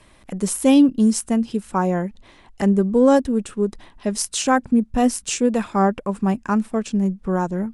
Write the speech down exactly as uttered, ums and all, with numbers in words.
At the same instant he fired, and the bullet which would have struck me passed through the heart of my unfortunate brother,